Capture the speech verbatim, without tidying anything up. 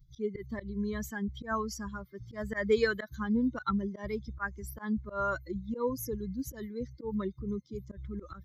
کې د تعلیمي اسانتیاو، صحافتي ازادۍ او د قانون په عملدارۍ کې پاکستان په یو سلو دوه څلوېښتو ملکونو کې تر ټولو